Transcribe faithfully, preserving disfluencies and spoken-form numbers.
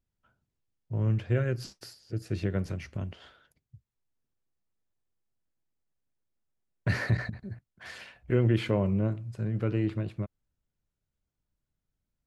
Und ja, jetzt sitze ich hier ganz entspannt. Irgendwie schon, ne? Dann überlege ich manchmal,